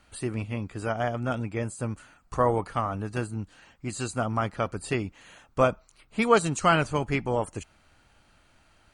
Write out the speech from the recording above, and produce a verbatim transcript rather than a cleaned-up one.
Stephen King, because I have nothing against him, pro or con. It doesn't. He's just not my cup of tea. But he wasn't trying to throw people off the